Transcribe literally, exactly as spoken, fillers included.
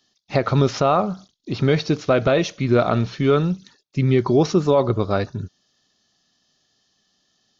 Herr Kommissar, ich möchte zwei Beispiele anführen, die mir große Sorge bereiten.